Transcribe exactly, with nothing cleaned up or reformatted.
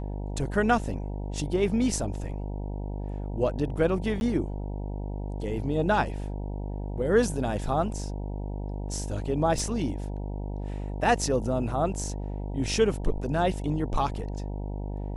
Took her nothing. She gave me something. What did Gretel give you? Gave me a knife. Where is the knife, Hans? Stuck in my sleeve. That's ill done, Hans. You should have put the knife in your pocket.